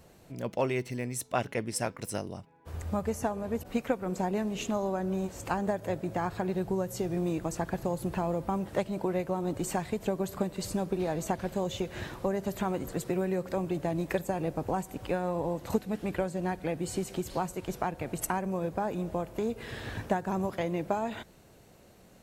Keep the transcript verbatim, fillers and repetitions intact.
პოლიეთილენის პარკების აკრძალვა. მოგესალმებით, ფიქრობ, რომ ძალიან მნიშვნელოვანი სტანდარტები და ახალი რეგულაციები მიიღო საქართველოს მთავრობამ ტექნიკური რეგლამენტის სახით, როგორც თქვენთვის ცნობილი არის, საქართველოში ორი ათას თვრამეტი წლის პირველი ოქტომბრიდან იკრძალება პლასტიკ თხუთმეტ მიკროზე ნაკლები სისქის პლასტიკის პარკების წარმოება, იმპორტი და გამოყენება.